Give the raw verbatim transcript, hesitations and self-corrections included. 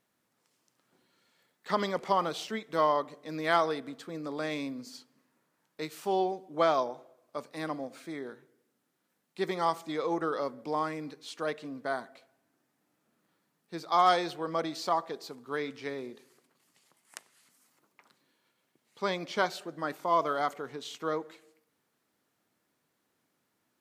Coming upon a street dog in the alley between the lanes, a full well of animal fear, giving off the odor of blind striking back. His eyes were muddy sockets of gray jade. Playing chess with my father after his stroke,